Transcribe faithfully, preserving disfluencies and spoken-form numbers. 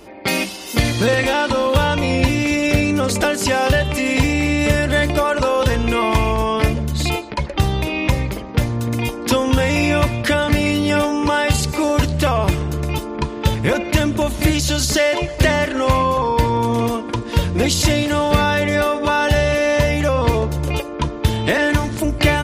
Pegado a mí, nostalgia de ti, recuerdo de nós. Tomei o caminho mais curto, e o tempo fixo-se eterno. Deixei no aire o